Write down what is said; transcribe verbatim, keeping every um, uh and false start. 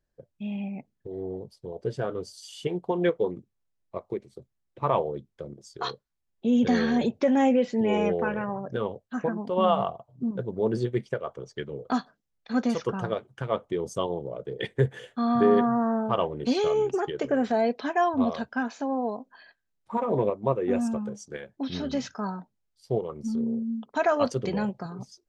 えー、うん、そう、私、あの、新婚旅行、あっこいですよ。パラオ行ったんですあ、よ。いいな、行っええ、てないですね、パラオ。もう、でも、本パラオ、うん、当は、うん。やっぱモルジブ行きたかったんですけど、あ、そうでちょっとすか。高く、高くて予算オーバーでで、パああ、ラオにえしたんですー、待ってくだけど、さい。パラオもはい。高そパラオの方がまだう。う安かったでん。すね。お、そうですうん。か。そうなんでうすよ。ん、パラオあ、っちょっとまあ、てなんか、